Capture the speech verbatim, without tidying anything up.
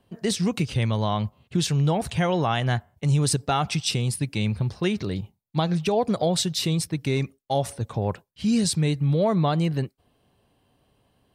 this rookie came along. He was from North Carolina, and he was about to change the game completely. Michael Jordan also changed the game off the court. He has made more money than